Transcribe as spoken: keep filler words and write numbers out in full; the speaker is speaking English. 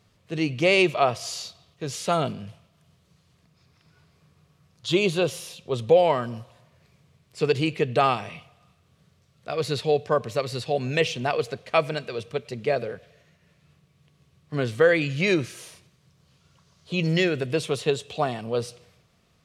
that he gave us his Son. Jesus was born so that he could die. That was his whole purpose. That was his whole mission. That was the covenant that was put together. From his very youth, he knew that this was his plan, was